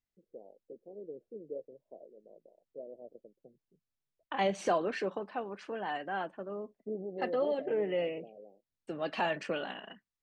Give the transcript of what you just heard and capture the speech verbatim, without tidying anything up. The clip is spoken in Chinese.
是小得看那种性格很好的妈妈，不然的话会很痛苦。哎，小的时候看不出来的，他都不不不，他都是很早就看得出得来了。怎么看出来？